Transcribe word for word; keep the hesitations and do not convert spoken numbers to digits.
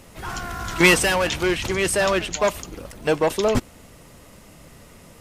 Give me a sandwich, Boosh. Give me a sandwich. Buff. No buffalo.